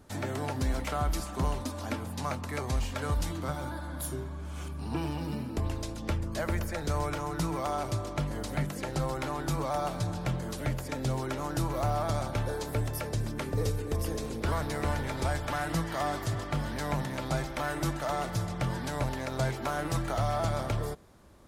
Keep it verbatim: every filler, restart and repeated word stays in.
They want me on Travis Scott. I love my girl and she love me back too. Mm-hmm. Everything low, low, low. Everything low, low, low. Everything low, low, low. Everything, everything. Running, running like my Kart. Running, running like my Kart. Running, running like my Kart.